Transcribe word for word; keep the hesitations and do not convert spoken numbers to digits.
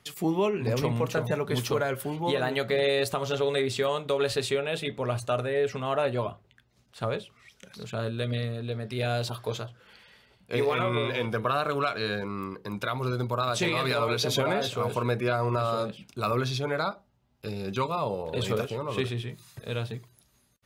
fútbol, le da una importancia mucho, a lo que mucho. es fuera del fútbol. Y el año que estamos en segunda división, dobles sesiones y por las tardes una hora de yoga, ¿sabes? O sea, él le, me, le metía esas cosas. Y en, bueno, en, en temporada regular, en, en tramos de temporada sí, que no había dobles sesiones, a lo mejor metía una... La doble sesión era eh, yoga o eso meditación. Es. ¿O sí, sí, sí, era así.